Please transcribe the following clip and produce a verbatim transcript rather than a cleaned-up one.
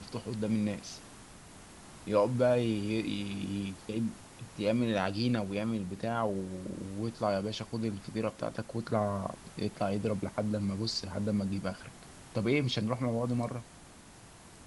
مفتوح قدام الناس، يقعد بقى ي- ي- ي- يعمل العجينة ويعمل بتاع و... ويطلع يا باشا خد الفطيرة بتاعتك واطلع، يطلع يضرب لحد ما بص لحد ما تجيب آخرك. طب ايه مش هنروح مع بعض مرة؟